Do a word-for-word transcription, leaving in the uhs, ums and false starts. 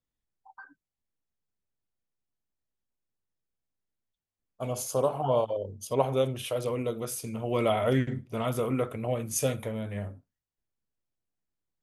انا الصراحه صلاح ده مش عايز اقول لك بس ان هو لعيب، ده انا عايز اقول لك ان هو انسان كمان يعني.